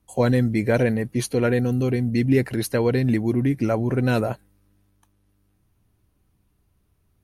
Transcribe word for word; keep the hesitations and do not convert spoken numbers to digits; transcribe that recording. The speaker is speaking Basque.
Joanen bigarren epistolaren ondoren Biblia kristauaren libururik laburrena da.